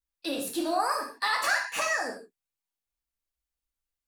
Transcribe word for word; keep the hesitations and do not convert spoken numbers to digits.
エスキモーアタック！